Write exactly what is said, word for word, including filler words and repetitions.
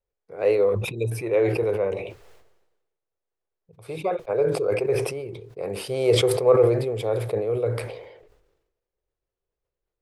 ايوه في ناس كتير قوي كده فعلا. في فعلا حالات بتبقى كده كتير، يعني في شفت مره فيديو مش عارف كان يقول لك